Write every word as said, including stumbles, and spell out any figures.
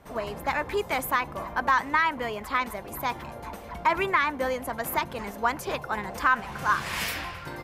waves that repeat their cycle about nine billion times every second. Every nine billionths of a second is one tick on an atomic clock.